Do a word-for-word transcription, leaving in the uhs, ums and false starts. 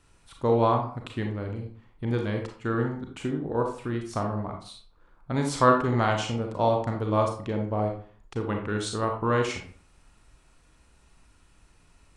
scoa accumulating in the lake during the two or three summer months, and it's hard to imagine that all can be lost again by the winter's evaporation.